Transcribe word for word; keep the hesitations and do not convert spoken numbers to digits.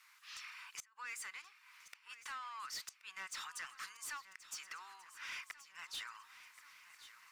서버에서는 데이터 수집이나 저장, 분석지도 가능하죠.